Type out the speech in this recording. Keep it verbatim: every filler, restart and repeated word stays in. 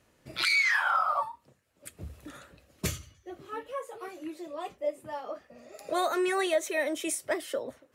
The podcasts aren't usually like this, though. Well, Amelia's here and she's special.